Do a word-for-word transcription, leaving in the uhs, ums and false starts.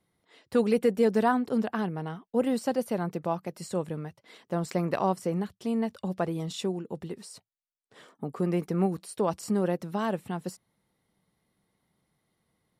Tog lite deodorant under armarna och rusade sedan tillbaka till sovrummet där hon slängde av sig nattlinnet och hoppade i en kjol och blus. Hon kunde inte motstå att snurra ett varv framför